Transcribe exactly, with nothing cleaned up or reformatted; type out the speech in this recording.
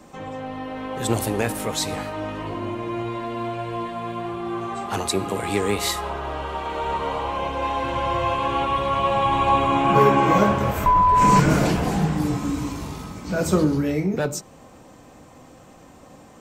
There's nothing left for us here. I don't even know where here is. Wait, what the f*** is that? That's a ring? That's...